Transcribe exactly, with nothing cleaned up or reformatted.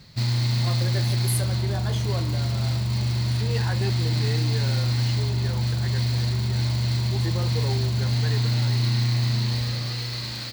اه طب انت بتحب السمك يبقى مشوي ولا؟ في حاجات من اللي هي مشوية وفي حاجات مقلية، وفي برضه لو جمبري بقى